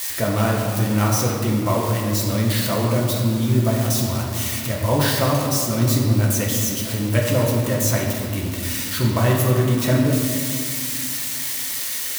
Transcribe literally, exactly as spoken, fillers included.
Gamal will Nasser den Bau eines neuen Staudamms am Nil bei Assuan. Der Baustart ist neunzehnhundertsechzig, ein Wettlauf mit der Zeit beginnt. Schon bald wurde die Tempel